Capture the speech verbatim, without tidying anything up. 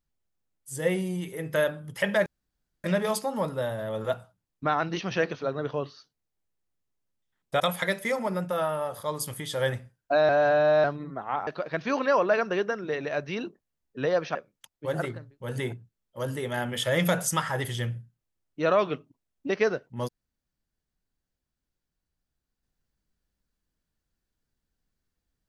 زي انت بتحب اجنبي اصلا ولا ولا لا؟ ما عنديش مشاكل في الاجنبي خالص. تعرف حاجات فيهم ولا انت خالص مفيش اغاني؟ آم، ع- ك- كان في اغنيه والله جامده جدا ل- لاديل، اللي هي مش عارف مش عارف كان والدي بيقول ايه. والدي والدي ما مش هينفع تسمعها دي في الجيم. يا راجل، ليه كده؟